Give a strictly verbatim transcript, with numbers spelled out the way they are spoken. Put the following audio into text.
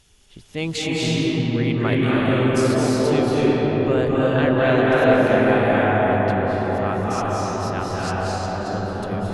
She thinks she can read my emails too, but I'd rather think I got her into her thoughts.